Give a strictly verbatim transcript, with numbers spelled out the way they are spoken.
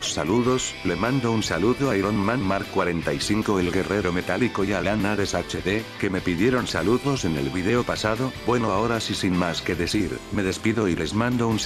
Saludos, le mando un saludo a Iron Man Mark cuarenta y cinco el guerrero metálico y a Alan Ares H D, que me pidieron saludos en el video pasado. Bueno, ahora sí, sin más que decir, me despido y les mando un